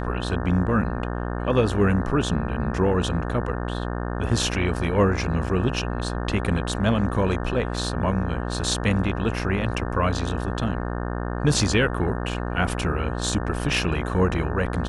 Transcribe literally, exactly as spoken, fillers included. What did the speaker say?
papers had been burned, others were imprisoned in drawers and cupboards. The history of the origin of religions had taken its melancholy place among the suspended literary enterprises of the time. Missus Eyrecourt, after a superficially cordial reconciliation,